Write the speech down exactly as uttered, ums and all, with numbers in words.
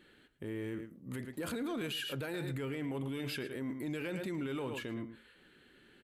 ויחד עם זאת יש עדיין אתגרים מאוד גדולים שהם אינרנטיים ללוד, שהם